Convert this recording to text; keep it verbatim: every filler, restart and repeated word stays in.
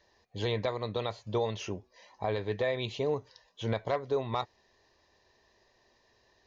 że niedawno do nas dołączył, ale wydaje mi się, że naprawdę ma